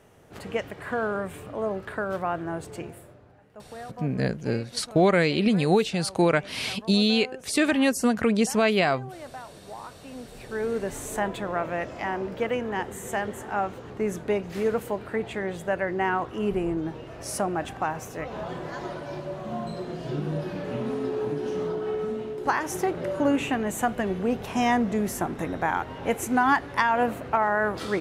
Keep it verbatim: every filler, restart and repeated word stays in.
to get the curve, a little curve on those teeth. Скоро или не очень скоро. И все вернется на круги своя. Through the center of it and getting that sense of these big, beautiful creatures that are now eating so much plastic. Plastic pollution is something we can do something about. It's not out of our reach.